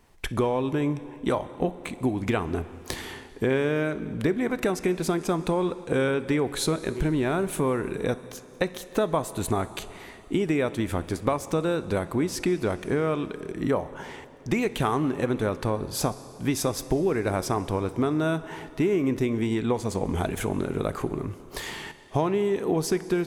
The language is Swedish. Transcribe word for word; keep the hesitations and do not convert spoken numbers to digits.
galning, ja, och god granne. Det blev ett ganska intressant samtal. Det är också en premiär för ett äkta bastusnack i det att vi faktiskt bastade, drack whisky, drack öl, ja. Det kan eventuellt ha satt vissa spår i det här samtalet, men det är ingenting vi låtsas om härifrån redaktionen. Har ni åsikter